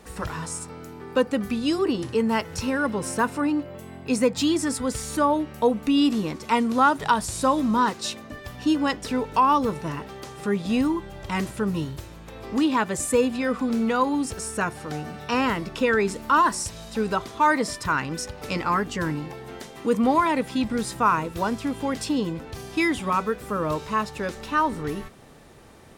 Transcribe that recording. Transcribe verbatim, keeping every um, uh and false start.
for us. But the beauty in that terrible suffering is that Jesus was so obedient and loved us so much. He went through all of that for you and for me. We have a Savior who knows suffering and carries us through the hardest times in our journey. With more out of Hebrews five, one through fourteen, here's Robert Furrow, pastor of Calvary